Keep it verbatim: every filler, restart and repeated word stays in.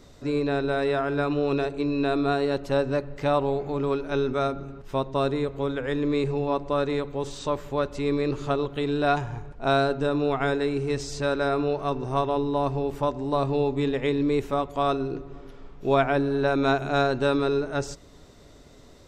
الذين لا يعلمون إنما يتذكر أولو الألباب، فطريق العلم هو طريق الصفوة من خلق الله. آدم عليه السلام أظهر الله فضله بالعلم فقال: وعلم آدم الأسماء